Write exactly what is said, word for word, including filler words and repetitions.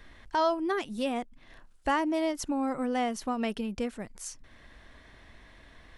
Oh, not yet. Five minutes more or less won't make any difference.